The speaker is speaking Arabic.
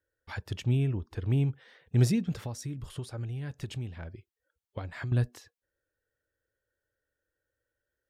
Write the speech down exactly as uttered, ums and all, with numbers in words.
التجميل والترميم لمزيد من تفاصيل بخصوص عمليات تجميل هذه وعن حملة